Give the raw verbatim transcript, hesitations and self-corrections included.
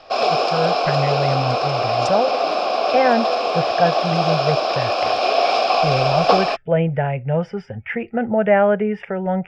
occur primarily among older adults, and discuss leading risk factors. We will also explain diagnosis and treatment modalities for lung